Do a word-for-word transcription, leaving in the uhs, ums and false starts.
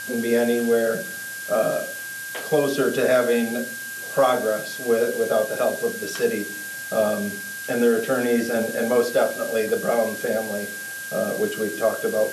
can be anywhere uh, closer to having progress with, without the help of the city um, and their attorneys, and, and most definitely the Brown family, uh, which we've talked about